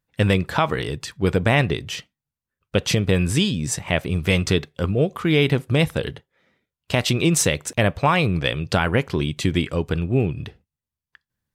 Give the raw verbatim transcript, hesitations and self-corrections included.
and then cover it with a bandage. But chimpanzees have invented a more creative method, catching insects and applying them directly to the open wound.